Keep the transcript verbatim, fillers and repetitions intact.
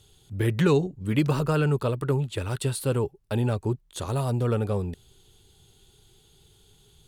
బెడ్లో విడి భాగాలను కలపటం ఎలా చేస్తారో అని నాకు చాలా ఆందోళనగా ఉంది.